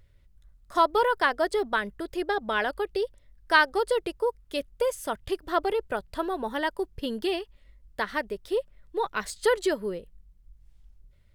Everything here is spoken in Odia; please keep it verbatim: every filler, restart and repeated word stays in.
ଖବରକାଗଜ ବାଣ୍ଟୁଥିବା ବାଳକଟି କାଗଜଟିକୁ କେତେ ସଠିକ୍ ଭାବରେ ପ୍ରଥମ ମହଲାକୁ ଫିଙ୍ଗେ, ତାହା ଦେଖି ମୁଁ ଆଶ୍ଚର୍ଯ୍ୟ ହୁଏ।